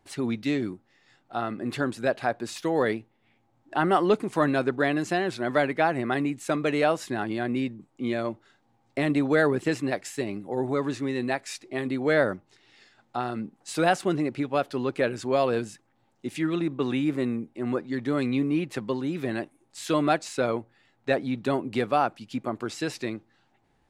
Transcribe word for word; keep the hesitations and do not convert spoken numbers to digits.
So we do. Um, in terms of that type of story, I'm not looking for another Brandon Sanderson. I've already got him. I need somebody else now. You know, I need, you know, Andy Ware with his next thing, or whoever's going to be the next Andy Ware. Um, so that's one thing that people have to look at as well is if you really believe in, in what you're doing, you need to believe in it so much so that you don't give up. You keep on persisting.